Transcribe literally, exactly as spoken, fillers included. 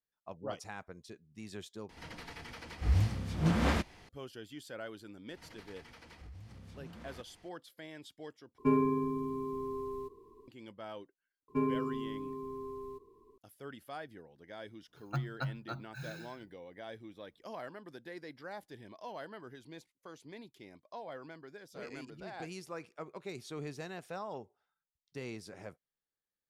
of what's right. happened. To, these are still Poster, as you said, I was in the midst of it. Like as a sports fan, sports reporter, thinking about burying a thirty-five-year-old, a guy whose career ended not that long ago, a guy who's like, oh, I remember the day they drafted him. Oh, I remember his mis- first mini camp. Oh, I remember this. I remember that. But he's like, okay, so his N F L days have